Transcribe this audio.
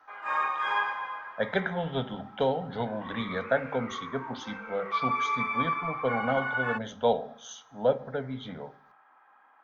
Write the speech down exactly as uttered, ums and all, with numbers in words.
Aquest rodoductor jo voldria, tant com siga possible, substituir-lo per un altre de més dolç: la previsió.